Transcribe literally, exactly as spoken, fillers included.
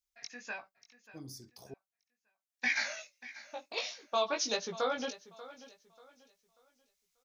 C'est ça, c'est ça. Non, mais c'est trop. Bah, en fait, il a fait pas mal de